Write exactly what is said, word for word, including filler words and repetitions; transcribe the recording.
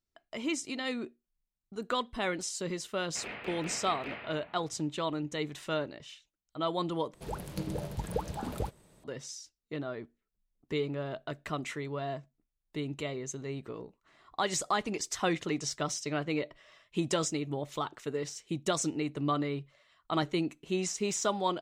his, you know, the godparents to his firstborn son are Elton John and David Furnish. And I wonder what this, you know, being a, a country where being gay is illegal. I just, I think it's totally disgusting. I think it, he does need more flack for this. He doesn't need the money. And I think he's he's someone,